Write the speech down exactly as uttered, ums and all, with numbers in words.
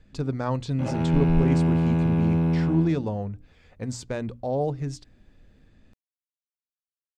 to the mountains and to a place where he can be truly alone and spend all his